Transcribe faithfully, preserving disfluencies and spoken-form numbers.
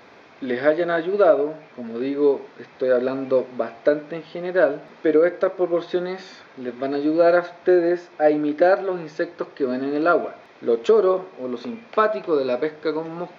les hayan ayudado. Como digo, estoy hablando bastante en general, pero estas proporciones les van a ayudar a ustedes a imitar los insectos que ven en el agua. Lo choro o lo simpático de la pesca con mosca